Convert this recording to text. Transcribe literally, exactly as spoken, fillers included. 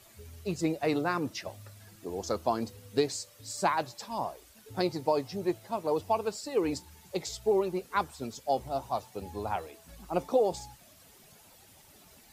eating a lamb chop. You'll also find this sad tie, painted by Judith Kudlow as part of a series exploring the absence of her husband, Larry. And of course,